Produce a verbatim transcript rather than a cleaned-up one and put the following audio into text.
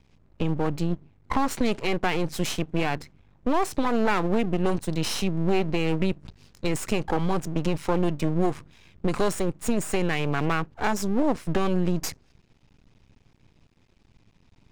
im body come sneak enter into shipyard. One small lamb wey belong to the sheep wey dem rip im skin comot begin follow the wolf because im think say na im mama. As wolf don lead